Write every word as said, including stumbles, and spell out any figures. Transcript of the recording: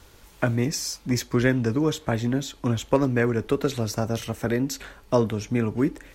A més, disposem de dues pàgines on es poden veure totes les dades referents al dos mil vuit